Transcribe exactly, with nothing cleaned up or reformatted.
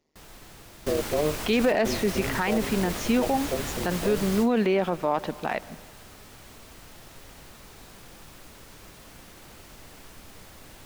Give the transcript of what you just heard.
Gäbe es für sie keine Finanzierung, dann würden nur leere Worte bleiben.